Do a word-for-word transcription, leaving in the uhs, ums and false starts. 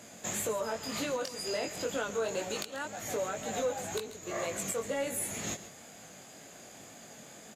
So hatujui what is next. Toto ambayo in a big lap. So hatujui what is going to be next. So guys,